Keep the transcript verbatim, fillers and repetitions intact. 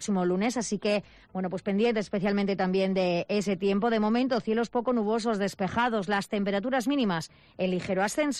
próximo lunes, así que, bueno, pues pendiente especialmente también de ese tiempo. De momento, cielos poco nubosos, despejados, las temperaturas mínimas en ligero ascenso.